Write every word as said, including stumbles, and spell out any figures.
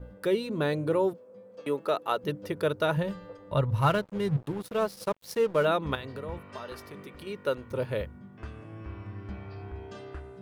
कई मैंग्रोव प्रजातियों का आतिथ्य करता है और भारत में दूसरा सबसे बड़ा मैंग्रोव पारिस्थितिकी तंत्र है।